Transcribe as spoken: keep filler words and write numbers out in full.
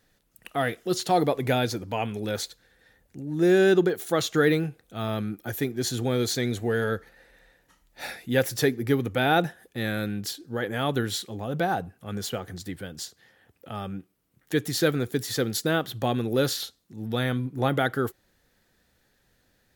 All right, let's talk about the guys at the bottom of the list. A little bit frustrating. Um, I think this is one of those things where you have to take the good with the bad, and right now there's a lot of bad on this Falcons defense. Um, fifty-seven to fifty-seven snaps, bottom of the list. Lamb, linebacker